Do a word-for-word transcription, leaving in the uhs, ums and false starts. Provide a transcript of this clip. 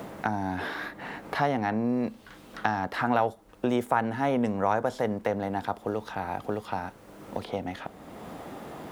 อ่าถ้าอย่างนั้นอ่าทางเรารีฟันให้ หนึ่งร้อยเปอร์เซ็นต์ เต็มเลยนะครับคุณลูกค้าคุณลูกค้าโอเคไหมครับ